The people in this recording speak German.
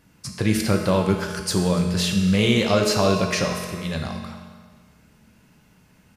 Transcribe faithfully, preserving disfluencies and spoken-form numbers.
Das trifft halt da wirklich zu und das ist mehr als halb geschafft in meinen Augen.